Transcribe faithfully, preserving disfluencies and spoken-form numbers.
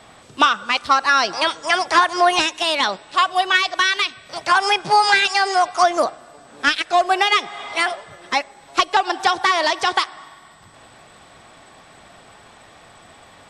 mà mày thọt ơi nhom nhom thọt mùi nhà kê rồi thọt mùi mai các bạn này thọt mùi pua mai nhom nó coi nữa à con mùi nói này nhom hay con mình cho tay lấy cho tay